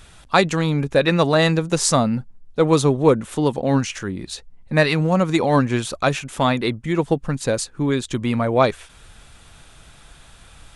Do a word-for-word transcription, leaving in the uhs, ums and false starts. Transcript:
I dreamed that in the land of the sun there was a wood full of orange trees, and that in one of the oranges I should find a beautiful princess who is to be my wife.